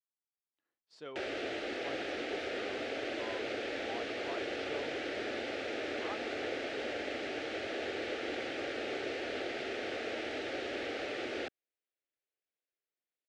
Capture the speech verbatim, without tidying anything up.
So, on the T V show called On Live Show,